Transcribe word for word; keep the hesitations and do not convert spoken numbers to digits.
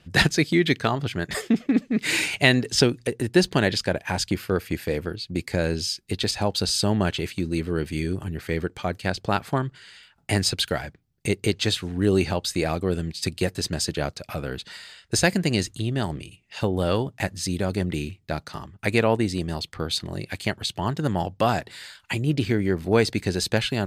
That's a huge accomplishment. And so at this point, I just got to ask you for a few favors, because it just helps us so much if you leave a review on your favorite podcast platform and subscribe. It, it just really helps the algorithms to get this message out to others. The second thing is email me, hello at z dog m d dot com. I get all these emails personally. I can't respond to them all, but I need to hear your voice, because especially on